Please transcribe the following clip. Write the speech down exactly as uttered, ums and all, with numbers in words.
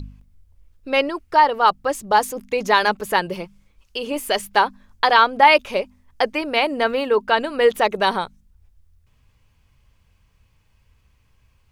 ਮੈਨੂੰ ਘਰ ਵਾਪਸ ਬੱਸ ਉੱਤੇ ਜਾਣਾ ਪਸੰਦ ਹੈ। ਇਹ ਸਸਤਾ, ਆਰਾਮਦਾਇਕ ਹੈ ਅਤੇ ਮੈਂ ਨਵੇਂ ਲੋਕਾਂ ਨੂੰ ਮਿਲ ਸਕਦਾ ਹਾਂ।